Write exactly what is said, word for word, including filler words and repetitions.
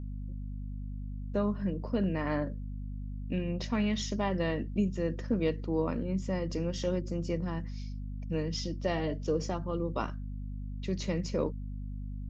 都很困难。嗯，创业失败的例子特别多，因为现在整个社会经济它可能是在走下坡路吧，就全球。